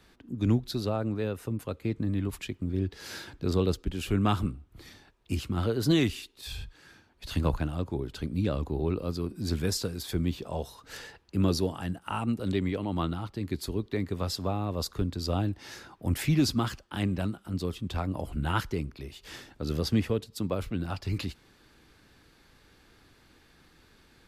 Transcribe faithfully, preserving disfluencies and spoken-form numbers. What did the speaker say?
Genug zu sagen, wer fünf Raketen in die Luft schicken will, der soll das bitte schön machen. Ich mache es nicht. Ich trinke auch keinen Alkohol, ich trinke nie Alkohol. Also Silvester ist für mich auch immer so ein Abend, an dem ich auch nochmal nachdenke, zurückdenke, was war, was könnte sein. Und vieles macht einen dann an solchen Tagen auch nachdenklich. Also was mich heute zum Beispiel nachdenklich